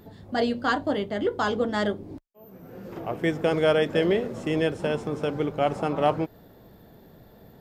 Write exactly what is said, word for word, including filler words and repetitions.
మరియు కార్పొరేటర్లు పాల్గొన్నారు. హఫీజ్ ఖాన్ గారు అయితేమి, సీనియర్ శాసనసభ్యులు కాడసాని రాప